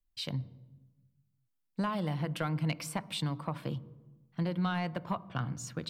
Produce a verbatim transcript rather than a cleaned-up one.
Lila had drunk an exceptional coffee and admired the pot plants which